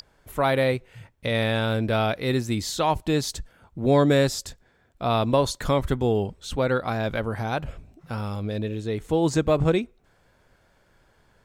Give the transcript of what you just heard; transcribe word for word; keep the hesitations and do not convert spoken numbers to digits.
Friday, and uh, it is the softest, warmest, uh, most comfortable sweater I have ever had, um, and it is a full zip-up hoodie.